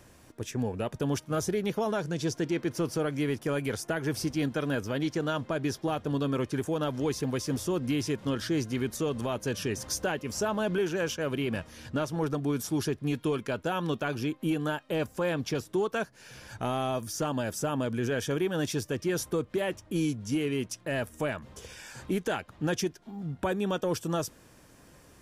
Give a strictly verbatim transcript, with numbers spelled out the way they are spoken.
Почему? Да, потому что на средних волнах на частоте пятьсот сорок девять килогерц, также в сети интернет. Звоните нам по бесплатному номеру телефона восемь восемьсот десять ноль шесть девятьсот двадцать шесть. Кстати, в самое ближайшее время нас можно будет слушать не только там, но также и на эф эм-частотах. А в самое, в самое ближайшее время на частоте сто пять и девять эф эм. Итак, значит, помимо того, что нас